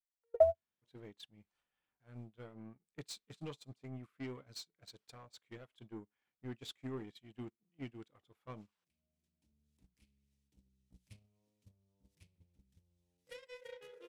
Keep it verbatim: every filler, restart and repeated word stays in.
motivates me. And um, it's it's not something you feel as, as a task you have to do. You're just curious. You do it, you do it out of fun.